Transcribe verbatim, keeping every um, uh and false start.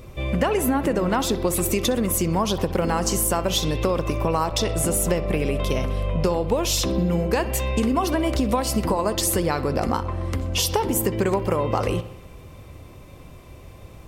Da li znate da u našoj poslastičarnici možete pronaći savršene torte i kolače za sve prilike? Doboš, nugat ili možda neki voćni kolač sa jagodama? Šta biste prvo probali?